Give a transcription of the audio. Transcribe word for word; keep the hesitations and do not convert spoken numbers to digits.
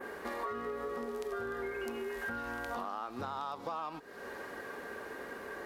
Она вам